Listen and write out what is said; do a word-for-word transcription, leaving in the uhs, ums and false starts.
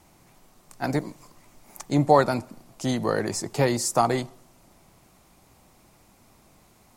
And the important keyword is a case study.